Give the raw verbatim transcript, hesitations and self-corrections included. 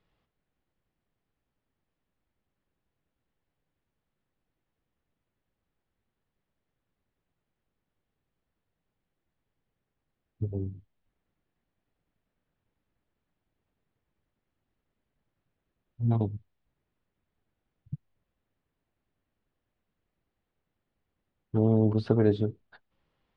হুম। হুম। হুম, বুঝতে পেরেছি।